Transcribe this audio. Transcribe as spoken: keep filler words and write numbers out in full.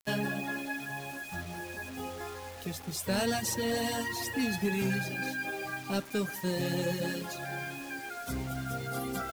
Και στις θάλασσες τις γκρίζες απ' το χθες